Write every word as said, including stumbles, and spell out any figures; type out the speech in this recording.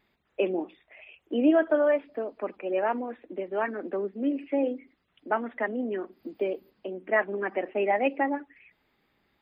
hemos. E digo todo isto porque levamos desde o ano dos mil seis, vamos camiño de entrar nunha terceira década,